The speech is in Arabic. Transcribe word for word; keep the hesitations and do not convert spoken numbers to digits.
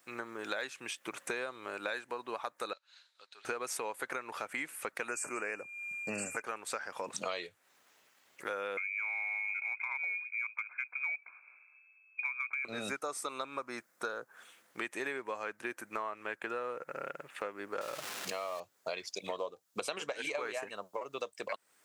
ان العيش مش تورتيه، العيش برضو حتى لا تورتيه بس هو فكره انه خفيف فالكالوريز فيه قليله، فكره انه صحي خالص. ايوه آه الزيت اصلا لما بيت بيتقلي بيبقى هيدريتد نوعا ما كده، فبيبقى اه عرفت الموضوع ده، بس انا مش بقليه قوي يعني، انا برضو ده بتبقى